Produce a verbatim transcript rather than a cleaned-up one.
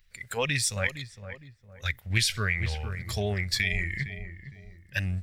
God is like like whispering, whispering or calling to you, and